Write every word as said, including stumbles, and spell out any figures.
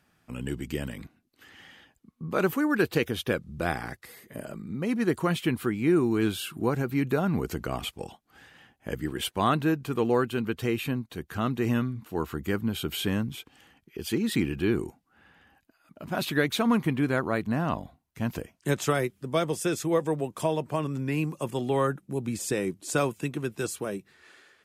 on a new beginning. But if we were to take a step back, uh, maybe the question for you is, what have you done with the gospel? Have you responded to the Lord's invitation to come to Him for forgiveness of sins? It's easy to do. Pastor Greg, someone can do that right now, can't they? That's right. The Bible says whoever will call upon the name of the Lord will be saved. So think of it this way.